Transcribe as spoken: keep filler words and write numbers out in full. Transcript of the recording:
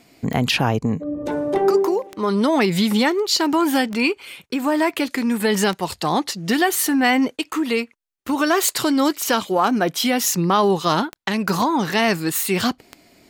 entscheiden. Coucou, mon nom est Viviane Chambon-Zadeh et voilà quelques nouvelles importantes de la semaine écoulée. Pour l'astronaute sarrois Mathias Maura, un grand rêve s'est rappelé.